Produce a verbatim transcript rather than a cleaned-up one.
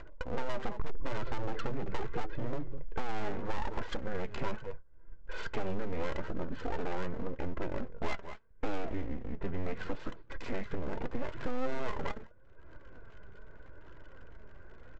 Som vi på timen, hvor vi simpelthen kan scanne mere, altså når vi så laver nogle ændringer i det vi mixer, så kan jeg finde ud af det her før.